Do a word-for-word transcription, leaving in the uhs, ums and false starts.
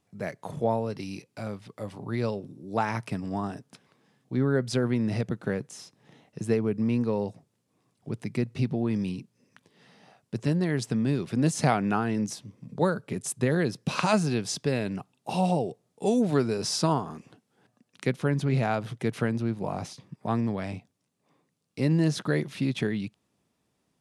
that quality of, of real lack and want. We were observing the hypocrites as they would mingle with the good people we meet. But then there's the move, and this is how nines work. It's there is positive spin all over this song. Good friends we have, good friends we've lost along the way. In this great future, you